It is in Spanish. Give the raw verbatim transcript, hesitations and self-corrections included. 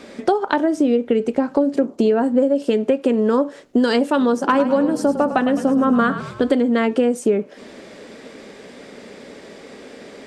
a recibir críticas constructivas desde gente que no, no es famosa. Ay, vos no sos papá, no sos mamá, no tenés nada que decir.